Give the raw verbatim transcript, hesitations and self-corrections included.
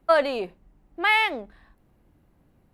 เออดิแม่ง